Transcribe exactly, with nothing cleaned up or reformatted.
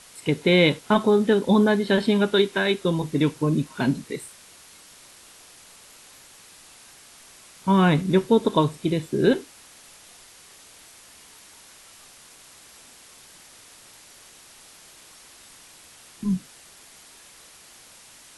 つけて、あ、これで同じ写真が撮りたいと思って旅行に行く感じです。はい。旅行とかお好きです？うん。